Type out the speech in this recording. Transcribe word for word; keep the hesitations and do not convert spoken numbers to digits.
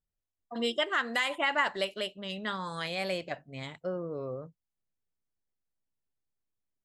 วันนี้ก็ทำได้แค่แบบเล็กๆน้อยๆอะไรแบบเนี้ยเออ